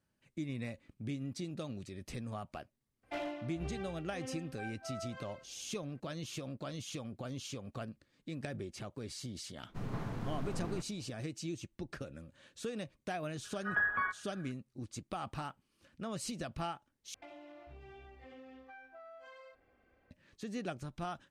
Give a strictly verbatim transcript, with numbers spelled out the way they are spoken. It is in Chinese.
因为呢，民进党有一个天花板，民进党的赖清德的支持度上悬、上悬、上悬、上悬，应该未超过四成。哦，要超过四成，迄只有是不可能。所以呢，台湾的选选民有一百趴，那么四十趴，所以这六十趴